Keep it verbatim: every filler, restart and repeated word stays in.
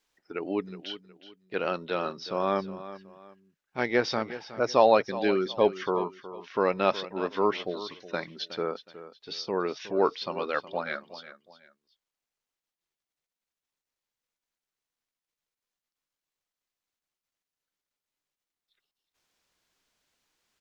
that it wouldn't get undone. So I'm, I guess I'm, that's all I can do is hope for, for enough reversals of things to, to sort of thwart some of their plans.